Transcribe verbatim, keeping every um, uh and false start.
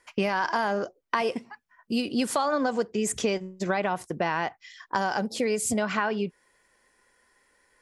Yeah. Uh, I, you, you fall in love with these kids right off the bat. Uh, I'm curious to know how you